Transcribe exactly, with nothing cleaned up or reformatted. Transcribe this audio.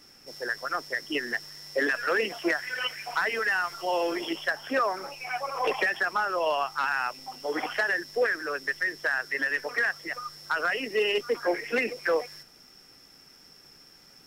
no se la conoce aquí en la, en la provincia. Hay una movilización que se ha llamado a movilizar al pueblo en defensa de la democracia a raíz de este conflicto